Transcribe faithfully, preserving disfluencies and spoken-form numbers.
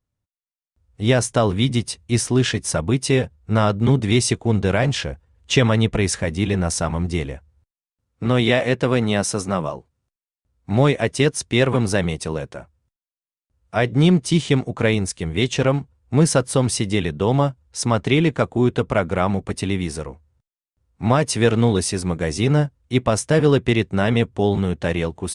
Я стал видеть и слышать события на одну-две секунды раньше, чем они происходили на самом деле. Но я этого не осознавал. Мой отец первым заметил это. Одним тихим украинским вечером мы с отцом сидели дома, смотрели какую-то программу по телевизору. Мать вернулась из магазина и поставила перед нами полную тарелку с